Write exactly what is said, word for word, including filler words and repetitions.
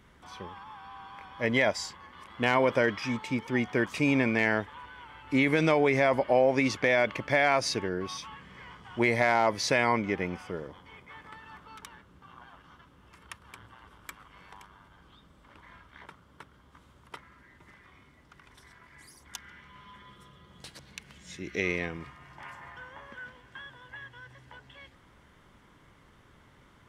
So, and yes, now with our G T three thirteen in there, even though we have all these bad capacitors, we have sound getting through. Let's see, A M.